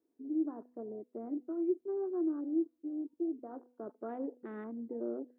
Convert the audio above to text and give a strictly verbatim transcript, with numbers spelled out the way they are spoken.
की बात कर लेते हैं। तो इसमें मैं बना रही हूँ cute C duck couple and